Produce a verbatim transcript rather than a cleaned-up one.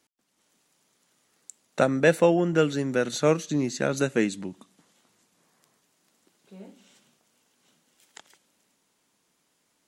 També fou un dels inversors inicials de Facebook.